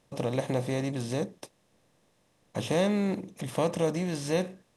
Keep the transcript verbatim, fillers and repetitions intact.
الفترة اللي احنا فيها دي بالذات، عشان الفترة دي بالذات